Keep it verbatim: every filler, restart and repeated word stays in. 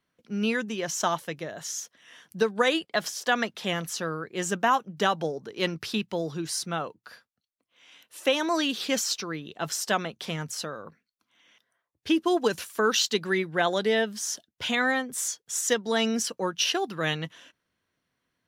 near the esophagus. The rate of stomach cancer is about doubled in people who smoke. Family history of stomach cancer. People with first-degree relatives, parents, siblings, or children